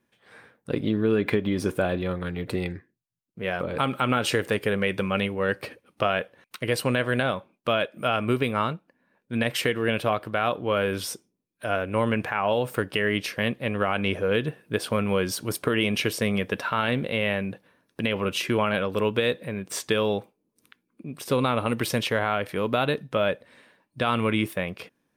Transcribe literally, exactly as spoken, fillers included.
Like, you really could use a Thad Young on your team. Yeah, but... I'm I'm not sure if they could have made the money work, but I guess we'll never know. But uh, moving on, the next trade we're going to talk about was uh, Norman Powell for Gary Trent and Rodney Hood. This one was was pretty interesting at the time, and been able to chew on it a little bit, and it's still still not one hundred percent sure how I feel about it. But Don, what do you think?